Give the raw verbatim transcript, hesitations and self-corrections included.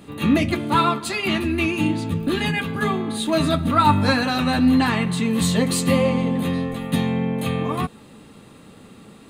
Make it fall to your knees. Lenny Bruce was a prophet of the nineteen sixties.